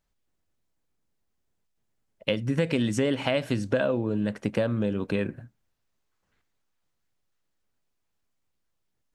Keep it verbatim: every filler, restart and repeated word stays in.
اديتك اللي زي الحافز بقى وانك تكمل وكده.